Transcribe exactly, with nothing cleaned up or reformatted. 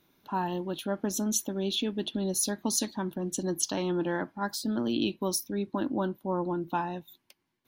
pi, which represents the ratio between a circle's circumference and its diameter, approximately equals three point one four one five.